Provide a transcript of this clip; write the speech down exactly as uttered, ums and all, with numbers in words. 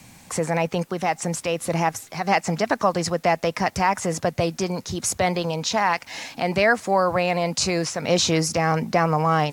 And I think we've had some states that have have had some difficulties with that. They cut taxes, but they didn't keep spending in check, and therefore ran into some issues down down the line.